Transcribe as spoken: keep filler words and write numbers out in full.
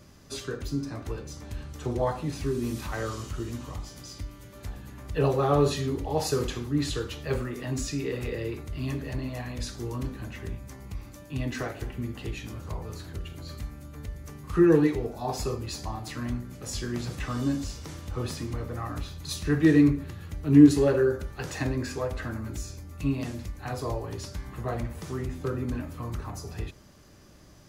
scripts and templates to walk you through the entire recruiting process. It allows you also to research every N C A A and N A I A school in the country and track your communication with all those coaches. Recruiter Elite will also be sponsoring a series of tournaments, hosting webinars, distributing a newsletter, attending select tournaments, and, as always, providing a free thirty minute phone consultation.